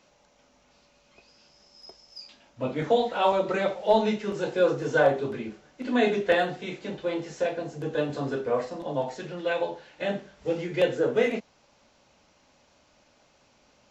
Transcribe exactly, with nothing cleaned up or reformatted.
But we hold our breath only till the first desire to breathe. It may be ten, fifteen, twenty seconds, depends on the person, on oxygen level, and when you get the very